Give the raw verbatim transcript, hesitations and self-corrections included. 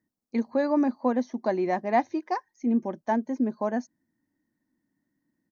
El juego mejora su calidad gráfica sin importantes mejoras.